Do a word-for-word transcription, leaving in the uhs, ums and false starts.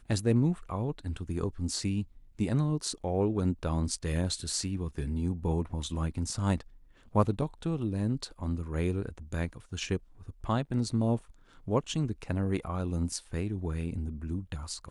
As they moved out into the open sea, the animals all went downstairs to see what their new boat was like inside, while the doctor leant on the rail at the back of the ship with a pipe in his mouth, watching the Canary Islands fade away in the blue dusk